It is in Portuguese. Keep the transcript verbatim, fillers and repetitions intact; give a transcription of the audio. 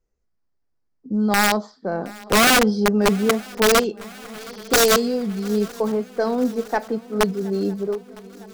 Nossa, hoje o meu dia foi cheio de correção de capítulo de livro,